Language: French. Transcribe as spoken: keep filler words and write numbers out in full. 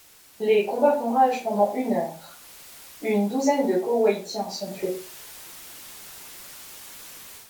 Les combats font rage pendant une heure. Une douzaine de Koweïtiens sont tués.